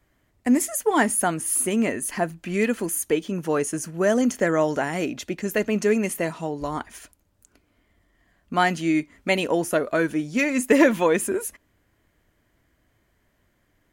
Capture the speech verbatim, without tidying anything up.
And this is why some singers have beautiful speaking voices well into their old age, because they've been doing this their whole life. Mind you, many also overuse their voices.